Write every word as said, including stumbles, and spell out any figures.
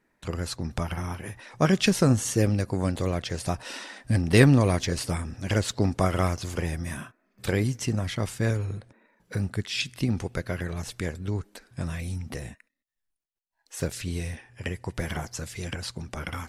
Răscumpărare. Oare ce să însemne cuvântul acesta, îndemnul acesta? Răscumpărați vremea. Trăiți în așa fel încât și timpul pe care l-ați pierdut înainte să fie recuperat, să fie răscumpărat.